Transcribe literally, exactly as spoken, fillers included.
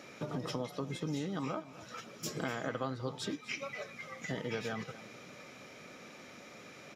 এবং সমস্ত কিছু নিয়েই আমরা অ্যাডভান্স হচ্ছি এইভাবে আমরা